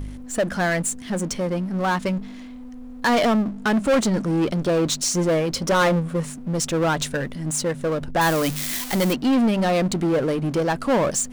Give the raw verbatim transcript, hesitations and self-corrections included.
said Clarence, hesitating and laughing. "I am unfortunately engaged today to dine with Mister Rochford and Sir Philip Baddely, and in the evening I am to be at Lady Delacour's.